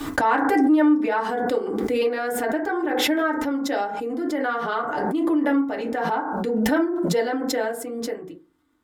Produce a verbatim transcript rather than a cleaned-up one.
कार्तज्ञं व्याहर्तुं तेन सततं रक्षणार्थं च हिन्दुजनाः अग्निकुण्डं परितः दुग्धं जलं च सिञ्चन्ति।